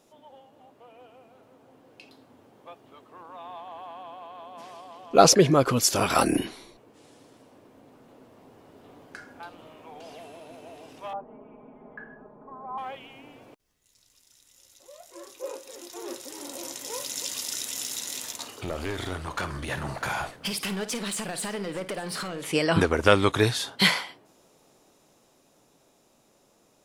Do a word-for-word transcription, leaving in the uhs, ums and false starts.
Lass mich mal kurz da ran. La guerra no cambia nunca. Esta noche vas a arrasar en el Veterans Hall, cielo. ¿De verdad lo crees?